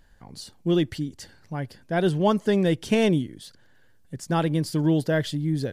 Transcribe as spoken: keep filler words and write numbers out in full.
Willie Pete. Like, that is one thing they can use. It's not against the rules to actually use it.